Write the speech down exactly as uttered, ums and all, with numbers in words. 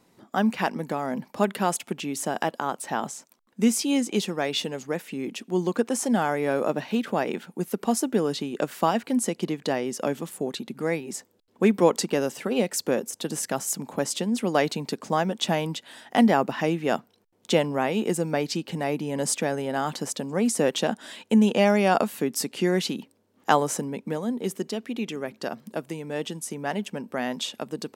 I'm Kat McGorran, podcast producer at Arts House. This year's iteration of Refuge will look at the scenario of a heatwave with the possibility of five consecutive days over forty degrees. We brought together three experts to discuss some questions relating to climate change and our behaviour. Jen Ray is a Métis Canadian-Australian artist and researcher in the area of food security. Alison McMillan is the Deputy Director of the Emergency Management Branch of the Department